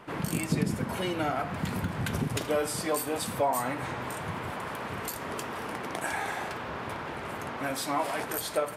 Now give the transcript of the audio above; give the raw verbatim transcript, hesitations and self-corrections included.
easiest to clean up. It does seal just fine. And it's not like this stuff